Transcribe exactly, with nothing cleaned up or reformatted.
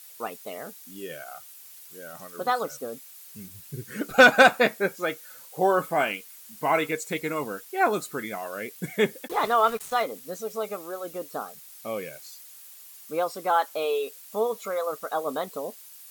right there. Yeah. Yeah, one hundred percent. But that looks good. It's like horrifying. Body gets taken over. Yeah, it looks pretty alright. Yeah, no, I'm excited. This looks like a really good time. Oh, yes. We also got a full trailer for Elemental.